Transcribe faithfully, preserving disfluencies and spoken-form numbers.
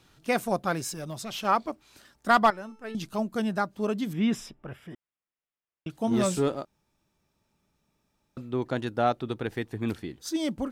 quer fortalecer a nossa chapa, trabalhando para indicar uma candidatura de vice-prefeito. E como Isso nós... do candidato do prefeito Firmino Filho. Sim, porque